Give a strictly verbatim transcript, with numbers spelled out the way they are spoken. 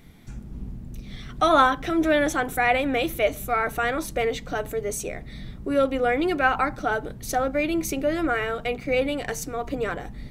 Hola, come join us on Friday, May fifth for our final Spanish club for this year. We will be learning about our club, celebrating Cinco de Mayo, and creating a small piñata.